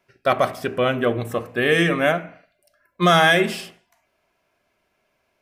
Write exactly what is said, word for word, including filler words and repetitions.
estar participando de algum sorteio, né? Mas